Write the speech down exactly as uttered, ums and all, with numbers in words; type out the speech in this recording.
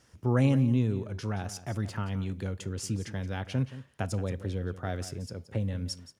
brand new address every time you go to receive a transaction. That's a way to preserve your privacy. And so Paynims